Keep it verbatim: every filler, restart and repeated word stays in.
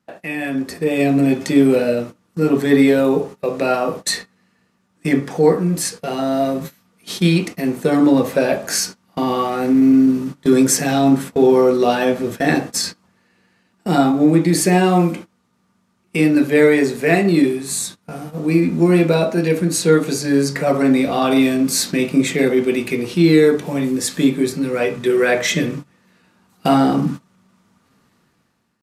And today I'm going to do a little video about the importance of heat and thermal effects on doing sound for live events. Um, when we do sound in the various venues, uh, we worry about the different surfaces covering the audience, making sure everybody can hear, pointing the speakers in the right direction. Um,